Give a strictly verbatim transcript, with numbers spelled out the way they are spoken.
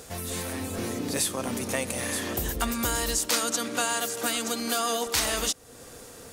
Just what I be thinking. I might as well jump out of plane with no parachute.